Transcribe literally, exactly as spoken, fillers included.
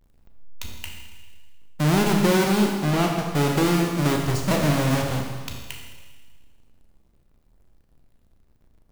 Yuri Dauri maka kodai mai tasbaɗa mai mata.